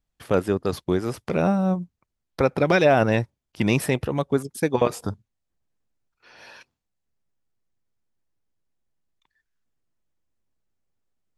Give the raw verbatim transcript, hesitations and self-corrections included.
fazer outras coisas pra, pra trabalhar, né? Que nem sempre é uma coisa que você gosta.